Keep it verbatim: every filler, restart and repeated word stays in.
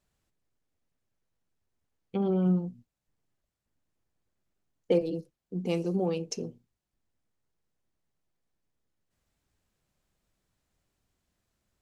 Hum, sei, entendo muito.